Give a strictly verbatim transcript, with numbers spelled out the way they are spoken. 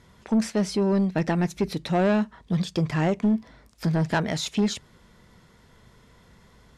Ursprungsversion, weil damals viel zu teuer, noch nicht enthalten, sondern kam erst viel später.